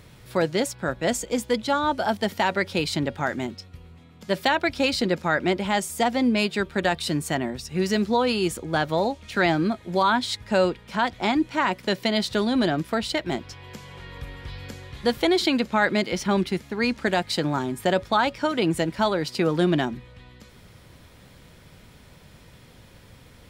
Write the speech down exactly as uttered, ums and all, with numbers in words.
for this purpose is the job of the fabrication department. The fabrication department has seven major production centers whose employees level, trim, wash, coat, cut, and pack the finished aluminum for shipment. The finishing department is home to three production lines that apply coatings and colors to aluminum.